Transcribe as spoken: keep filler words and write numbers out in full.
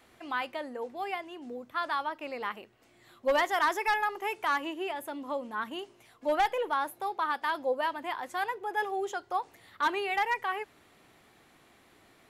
Michael Lobo यांनी मोठा दावा केलेला आहे। गोव्याच्या राजकारणामध्ये काहीही असंभव नाही। गोव्यातील वास्तव पाहता गोव्यामध्ये अचानक बदल होऊ शकतो। आम्ही येणाऱ्या काही